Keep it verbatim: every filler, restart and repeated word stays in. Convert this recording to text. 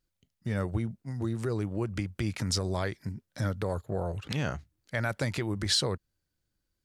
you know, we we really would be beacons of light in, in a dark world. Yeah. And I think it would be so